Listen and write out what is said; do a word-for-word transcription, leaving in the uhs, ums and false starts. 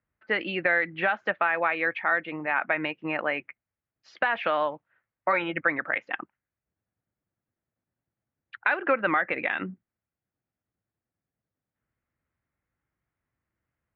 to either justify why you're charging that by making it like special, or you need to bring your price down. I would go to the market again.